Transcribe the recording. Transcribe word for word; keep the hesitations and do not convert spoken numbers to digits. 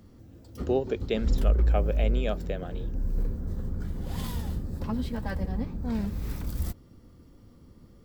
Both victims did not recover any of their money. 다섯 시가 다 돼가네? 응.